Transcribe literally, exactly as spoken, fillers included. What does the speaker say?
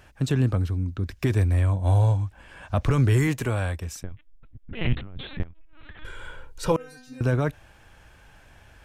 현철님 방송도 듣게 되네요. 어, 앞으로 매일 들어야겠어요. 매일 들어주세요. 서울에서 지내다가